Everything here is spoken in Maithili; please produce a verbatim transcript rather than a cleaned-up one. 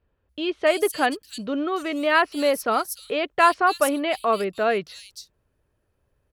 ई सदिखन दुनू विन्यासमे सँ एकटासँ पहिने अबैत अछि।